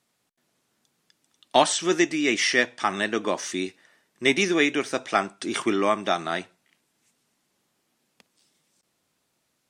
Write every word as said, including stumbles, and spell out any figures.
Os fyddi di eisiau paned o goffi, wnei di ddweud wrth y plant i chwilio amdanai.